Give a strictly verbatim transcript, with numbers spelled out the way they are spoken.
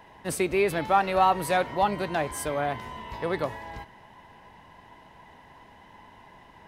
C Ds, my brand new album's out, One Good Night, so uh, here we go.